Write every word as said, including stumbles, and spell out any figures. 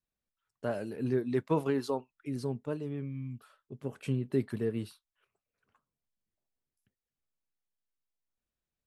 T'as- le- les pauvres, ils ont, ils ont pas les mêmes opportunités que les riches.